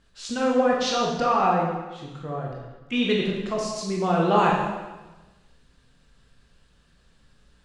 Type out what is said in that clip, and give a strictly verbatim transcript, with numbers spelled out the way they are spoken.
Snow White shall die, she cried, even if it costs me my life.